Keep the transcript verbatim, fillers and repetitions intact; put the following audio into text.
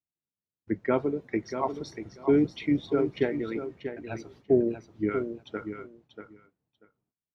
The governor takes office the third Tuesday of January and has a four-year term.